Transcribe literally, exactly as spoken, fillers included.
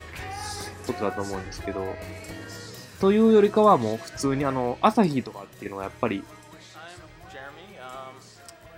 ことだと思うんですけど、というよりかはもう普通にあの、アサヒとかっていうのがやっぱり、